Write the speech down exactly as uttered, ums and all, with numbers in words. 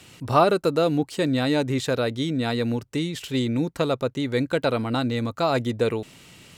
ಭಾರತದ ಮುಖ್ಯ ನ್ಯಾಯಾಧೀಶರಾಗಿ ನ್ಯಾಯಮೂರ್ತಿ ಶ್ರೀ ನೂಥಲಪತಿ ವೆಂಕಟರಮಣ ನೇಮಕ ಆಗಿದ್ದರು.